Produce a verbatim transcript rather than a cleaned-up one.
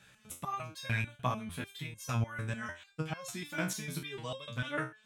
bottom ten, bottom fifteen, somewhere in there. The pass defense seems to be a little bit better.